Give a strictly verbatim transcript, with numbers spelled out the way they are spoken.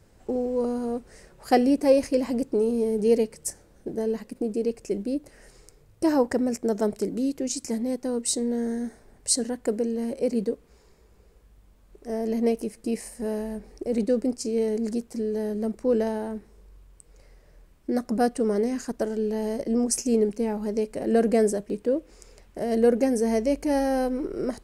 وخليتها يا اخي لحقتني ديريكت، ده لحقتني ديريكت للبيت كها، وكملت نظمت البيت وجيت لهنا توا باش باش نركب الريدو لهنا. كيف كيف الريدو بنتي لقيت الامبوله نقباتو معناها خاطر الموسلين نتاعو هذاك لورغانزا بليتو، لورغانزا هذاك